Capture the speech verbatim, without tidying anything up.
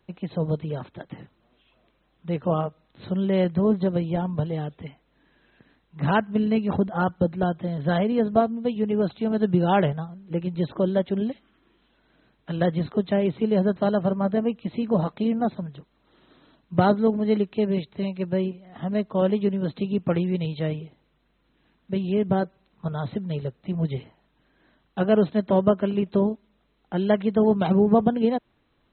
की सोबत याफ्ता थे। देखो आप सुन ले, दोस्त जब अय्याम भले आते हैं, घात मिलने की खुद आप बदलाते हैं। ज़ाहिरी असबाब में भाई यूनिवर्सिटियों में तो बिगाड़ है ना, लेकिन जिसको अल्लाह चुन ले, अल्लाह जिसको चाहे। इसीलिए हज़रत वाला फरमाते हैं भाई किसी को हकीर ना समझो। बाज़ लोग मुझे लिख के भेजते हैं कि भाई हमें कॉलेज यूनिवर्सिटी की पढ़ी हुई नहीं चाहिए। भाई ये बात मुनासिब नहीं लगती मुझे। अगर उसने तौबा कर ली तो अल्लाह की तो वो महबूबा बन गई ना।